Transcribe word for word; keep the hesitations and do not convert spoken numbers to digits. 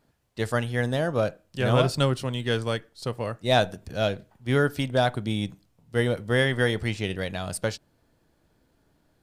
different here and there, but yeah, you know let what? us know which one you guys like so far. Yeah, the, uh, viewer feedback would be very, very, very appreciated right now, especially.